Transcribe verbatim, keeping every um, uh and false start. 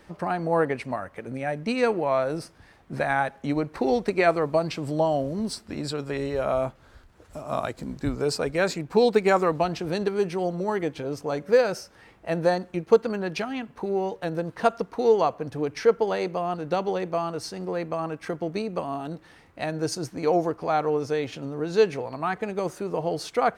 the prime mortgage market. And the idea was that you would pool together a bunch of loans. These are the, uh, uh, I can do this, I guess. You'd pool together a bunch of individual mortgages like this, and then you'd put them in a giant pool and then cut the pool up into a triple A bond, a double A bond, a single A bond, a triple B bond. And this is the over-collateralization and the residual. And I'm not going to go through the whole structure.